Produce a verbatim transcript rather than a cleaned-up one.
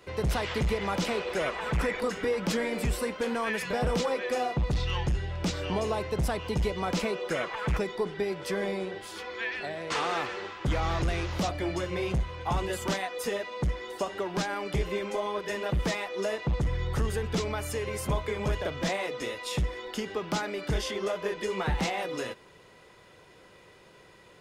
The type to get my cake up. Click with big dreams, you sleeping on this, better wake up. More like the type to get my cake up. Click with big dreams. Hey. Uh, y'all ain't fucking with me on this rap tip. Fuck around, give you more than a fat lip. Cruising through my city, smoking with a bad bitch. Keep her by me cause she love to do my ad lib.